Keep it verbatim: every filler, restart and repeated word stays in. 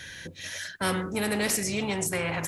Um, you know, the nurses' unions there have